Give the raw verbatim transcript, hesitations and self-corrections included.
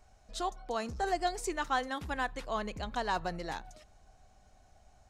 choke point, talagang sinakal ng Fnatic Onyx ang kalaban nila.